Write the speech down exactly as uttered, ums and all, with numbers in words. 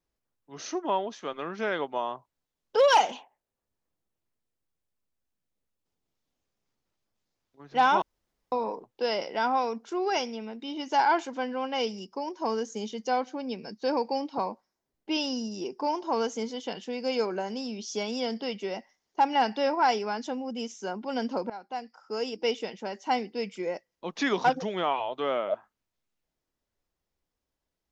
不是吗？我选的是这个吗？对。然后，对，然后诸位，你们必须在二十分钟内以公投的形式交出你们最后公投，并以公投的形式选出一个有能力与嫌疑人对决。他们俩对话已完成目的，死人不能投票，但可以被选出来参与对决。哦，这个很重要，对。